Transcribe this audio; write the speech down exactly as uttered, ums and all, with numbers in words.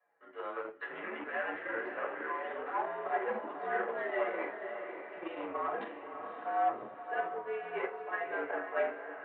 Community monitoring. Um, definitely explain that that's like